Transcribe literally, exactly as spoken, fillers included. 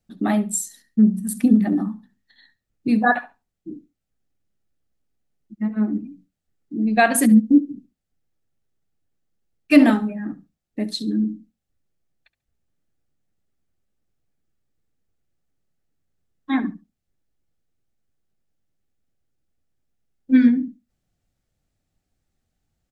Meins, hm, das ging dann noch. Wie war, ja, wie war das in Genau, ja. Bachelor. Ah. Mhm.